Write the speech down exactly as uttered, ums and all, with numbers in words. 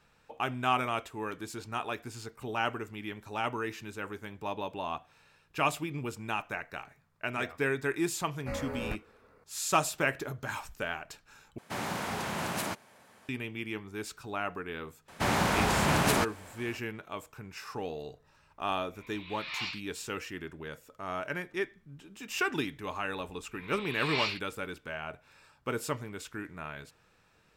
I'm not an auteur. This is not like, this is a collaborative medium. Collaboration is everything, blah, blah, blah. Joss Whedon was not that guy. And like, yeah. there there is something to be suspect about that. In a medium this collaborative, a singular vision of control uh, that they want to be associated with. Uh, and it, it it should lead to a higher level of scrutiny. Doesn't mean everyone who does that is bad, but it's something to scrutinize.